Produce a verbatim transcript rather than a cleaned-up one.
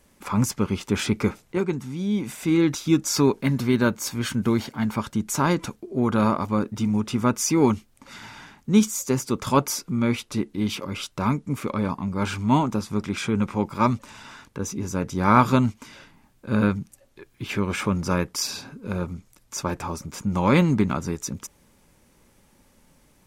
Empfangsberichte schicke. Irgendwie fehlt hierzu entweder zwischendurch einfach die Zeit oder aber die Motivation. Nichtsdestotrotz möchte ich euch danken für euer Engagement und das wirklich schöne Programm, das ihr seit Jahren, äh, ich höre schon seit äh, zweitausendneun, bin also jetzt im